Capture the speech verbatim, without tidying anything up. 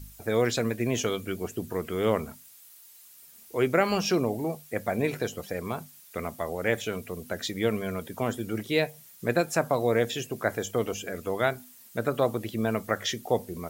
θεώρησαν με την είσοδο του εικοστού πρώτου αιώνα. Ο Ιμπράμ Μονσούνογλου επανήλθε στο θέμα των απαγορεύσεων των ταξιδιών μειονοτικών στην Τουρκία μετά τις απαγορεύσεις του καθεστώτος Ερντογάν μετά το αποτυχημένο πραξικόπημα